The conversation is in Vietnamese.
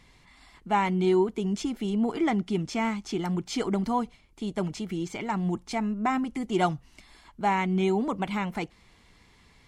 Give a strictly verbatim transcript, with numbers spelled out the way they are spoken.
Và nếu tính chi phí mỗi lần kiểm tra chỉ là một triệu đồng thôi, thì tổng chi phí sẽ là một trăm ba mươi tư tỷ đồng. Và nếu một mặt hàng phải